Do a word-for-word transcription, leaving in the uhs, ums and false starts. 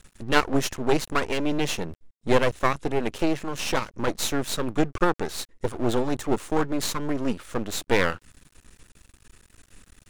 did not wish to waste my ammunition, yet I thought that an occasional shot might serve some good purpose, if it was only to afford me some relief from despair.